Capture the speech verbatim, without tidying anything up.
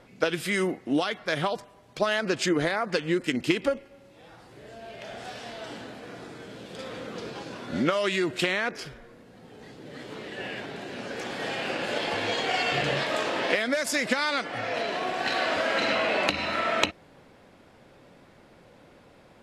That if you like the health plan that you have, that you can keep it? No, you can't. In this economy,